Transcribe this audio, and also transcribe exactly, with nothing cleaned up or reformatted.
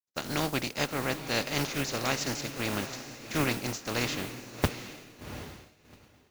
but nobody ever read the end-user license agreement during installation.